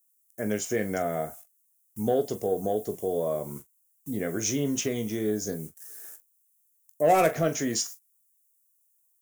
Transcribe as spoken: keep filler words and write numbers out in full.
and there's been uh, multiple, multiple, um, you know, regime changes, and a lot of countries